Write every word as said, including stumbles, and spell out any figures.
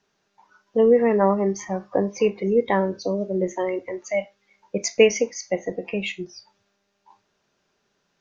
Louis Renault himself conceived the new town's overall design and set its basic specifications.